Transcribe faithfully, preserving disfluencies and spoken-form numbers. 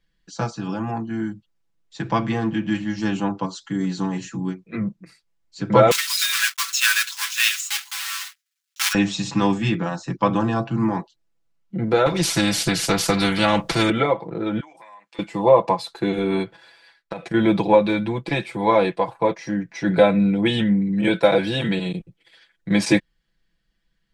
Ça, c'est vraiment de, c'est pas bien de, de juger les gens parce qu'ils ont échoué. Mm. C'est pas Bah, réussissent nos vies, ben, c'est pas donné à tout le monde. bah oui, c'est, c'est, ça, ça devient un peu lourd, euh, lourd un peu, tu vois, parce que t'as plus le droit de douter, tu vois, et parfois tu, tu gagnes, oui, mieux ta vie, mais, mais c'est